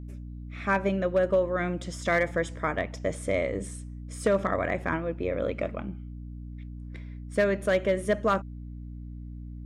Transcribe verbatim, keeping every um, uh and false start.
having the wiggle room to start a first product, this is so far what I found would be a really good one. So it's like a Ziploc